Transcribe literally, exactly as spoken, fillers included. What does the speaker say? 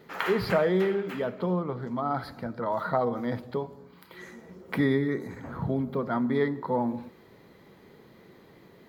Es a él y a todos los demás que han trabajado en esto, que junto también con